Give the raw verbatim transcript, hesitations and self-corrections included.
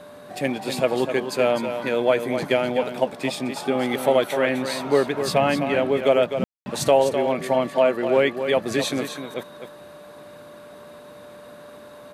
Tend to just have a look at um, you know, the way things are going, what the competition's doing. You follow trends. We're a bit the same. You know, we've got a, a style that we want to try and play every week. The opposition of, of